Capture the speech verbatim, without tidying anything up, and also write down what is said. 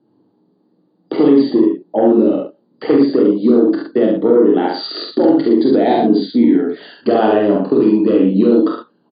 placed it on the, placed that yoke, that burden. I spoke it to the atmosphere. God, I am putting that yoke